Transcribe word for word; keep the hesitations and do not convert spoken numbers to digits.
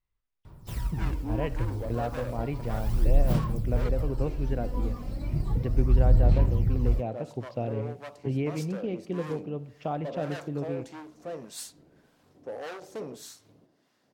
अरे ढोकला तो हमारी जान है। ढोकला मेरे तो दोस्त गुजराती है, जब भी गुजरात जाता है ढोकले लेके आता है खूब सारे। तो ये भी नहीं कि एक किलो दो किलो, चालीस चालीस किलो के।